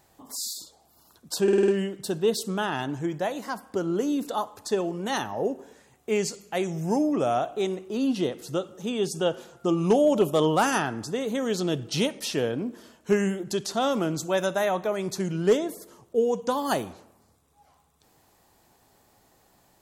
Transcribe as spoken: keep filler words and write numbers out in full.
to, to this man who they have believed up till now is a ruler in Egypt, that he is the, the lord of the land. Here is an Egyptian who determines whether they are going to live or die.